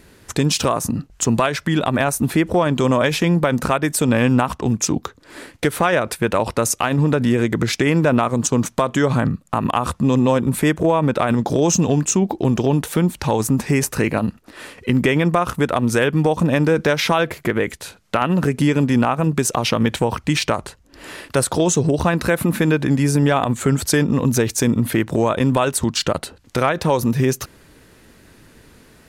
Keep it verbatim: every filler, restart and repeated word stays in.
auf den Straßen. Zum Beispiel am ersten Februar in Donaueschingen beim traditionellen Nachtumzug. Gefeiert wird auch das hundertjährige Bestehen der Narrenzunft Bad Dürheim am achten und neunten Februar mit einem großen Umzug und rund fünftausend Heesträgern. In Gengenbach wird am selben Wochenende der Schalk geweckt. Dann regieren die Narren bis Aschermittwoch die Stadt. Das große Hocheintreffen findet in diesem Jahr am fünfzehnten und sechzehnten Februar in Waldshut statt. dreitausend Heesträger